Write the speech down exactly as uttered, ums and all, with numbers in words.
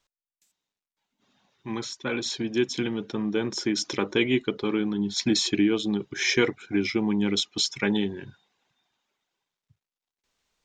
Мы стали свидетелями тенденций и стратегий, которые нанесли серьезный ущерб режиму нераспространения.